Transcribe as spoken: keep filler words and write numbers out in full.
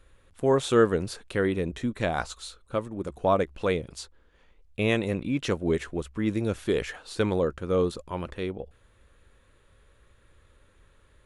Four servants carried in two casks covered with aquatic plants, and in each of which was breathing a fish similar to those on the table.